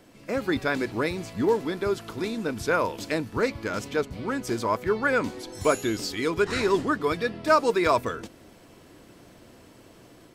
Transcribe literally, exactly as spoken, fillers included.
Every time it rains, your windows clean themselves and brake dust just rinses off your rims. But to seal the deal, we're going to double the offer.